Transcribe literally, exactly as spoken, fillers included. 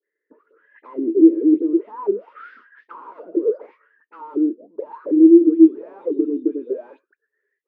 And you know, we have, um, we have a little bit of that.